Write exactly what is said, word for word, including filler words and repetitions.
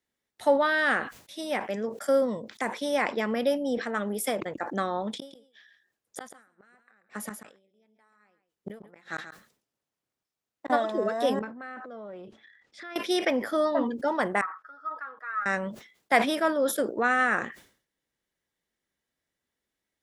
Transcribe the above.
เพราะว่าพี่อะเป็นลูกครึ่ง แต่พี่อะยังไม่ได้มีพลังวิเศษเหมือนกับน้องที่ จะสามารถอ่านภาษาเอเลี่ยนได้ นึกออกไหมคะ? น้องถือว่าเก่งอา มาก ๆ เลย ใช่ พี่เป็นครึ่ง มันก็เหมือนแบบครึ่ง ๆ กลาง ๆ แต่พี่ก็รู้สึกว่า